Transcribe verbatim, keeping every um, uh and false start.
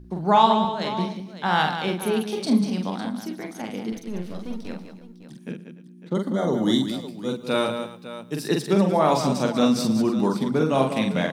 raw wood. Uh, it's a kitchen table, and I'm super excited. It's beautiful. Thank you. It took about a week, but uh, it's it's been a while since I've done some woodworking, but it all came back.